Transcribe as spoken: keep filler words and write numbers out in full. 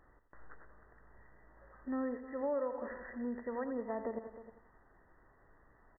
Ну из чего уроков ничего не задали.